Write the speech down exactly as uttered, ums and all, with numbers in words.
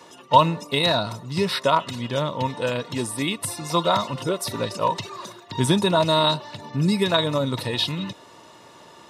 On Air. Wir starten wieder und äh, ihr seht's sogar und hört's vielleicht auch. Wir sind in einer niegelnagelneuen Location.